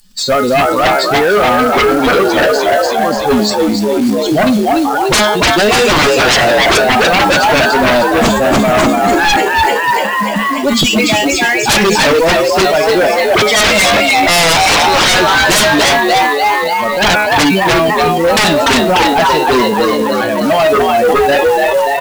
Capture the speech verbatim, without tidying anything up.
Started off last here on the test. Which is I have no idea why that